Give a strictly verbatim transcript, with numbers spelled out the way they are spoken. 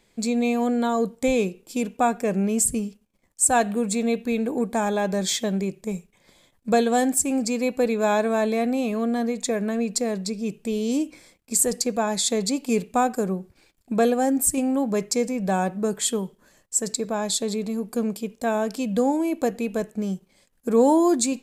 ਜਿਨੇ ਉਹਨਾਂ ਉੱਤੇ ਕਿਰਪਾ ਕਰਨੀ ਸੀ। ਸਤਿਗੁਰੂ ਜੀ ਨੇ ਪਿੰਡ ਉਟਾਲਾ ਦਰਸ਼ਨ ਦਿੱਤੇ। ਬਲਵੰਤ ਸਿੰਘ ਜੀ ਦੇ ਪਰਿਵਾਰ ਵਾਲਿਆਂ ਨੇ ਉਹਨਾਂ ਦੇ ਚਰਨਾਂ ਵਿੱਚ ਅਰਜ਼ ਕੀਤੀ ਕਿ ਸੱਚੇ ਪਾਤਸ਼ਾਹ ਜੀ ਕਿਰਪਾ ਕਰੋ, ਬਲਵੰਤ ਸਿੰਘ ਨੂੰ ਬੱਚੇ ਦੀ ਦਾਤ ਬਖਸ਼ੋ। ਸੱਚੇ ਪਾਤਸ਼ਾਹ ਜੀ ਨੇ ਹੁਕਮ ਕੀਤਾ ਕਿ ਦੋਵੇਂ ਪਤੀ ਪਤਨੀ ਰੋਜ਼ ਇੱਕ